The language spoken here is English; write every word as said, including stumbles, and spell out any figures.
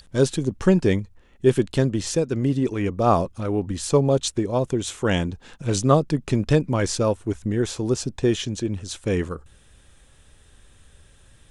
As to the printing, if it can be set immediately about, I will be so much the author's friend as not to content myself with mere solicitations in his favor.